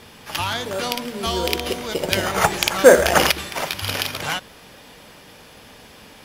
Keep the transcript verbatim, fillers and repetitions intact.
I don't know if there is